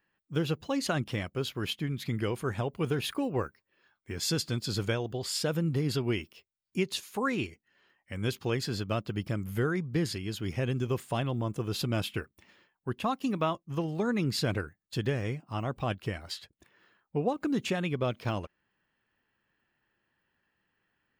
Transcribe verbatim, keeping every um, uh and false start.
There's a place on campus where students can go for help with their schoolwork. The assistance is available seven days a week. It's free. And this place is about to become very busy as we head into the final month of the semester. We're talking about the Learning Center today on our podcast. Well, welcome to Chatting About College.